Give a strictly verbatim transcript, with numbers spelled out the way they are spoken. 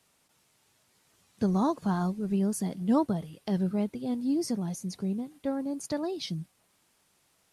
The log file reveals that nobody ever read the end-user license agreement during installation.